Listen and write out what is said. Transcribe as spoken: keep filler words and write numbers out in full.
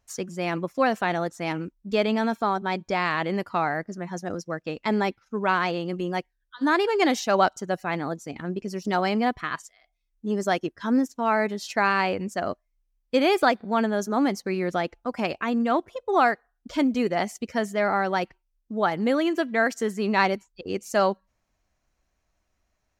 exam, before the final exam, getting on the phone with my dad in the car because my husband was working and like crying and being like, I'm not even going to show up to the final exam because there's no way I'm going to pass it. And he was like, you've come this far, just try. And so it is like one of those moments where you're like, okay, I know people are can do this because there are like, what, millions of nurses in the United States. So